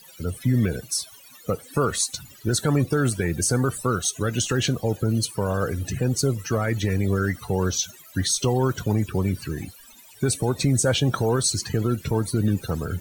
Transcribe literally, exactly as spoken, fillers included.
in a few minutes. But first, this coming Thursday, December first, registration opens for our intensive Dry January course, Restore twenty twenty-three. This fourteen-session course is tailored towards the newcomer,